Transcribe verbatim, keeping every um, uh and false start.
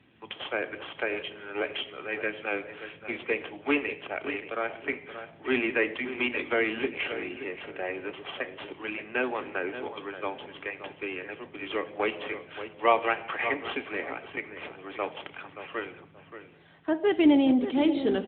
or to say at this stage in an election that they don't know who's going to win exactly, but I think really they do mean it very literally here today. There's a sense that really no one knows what the result is going to be, and everybody's waiting rather apprehensively, I think, for the results to come through. Has there been any indication of